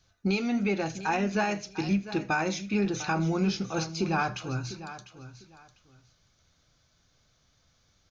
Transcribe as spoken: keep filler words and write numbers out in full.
Nehmen wir das allseits beliebte Beispiel des harmonischen Oszillators.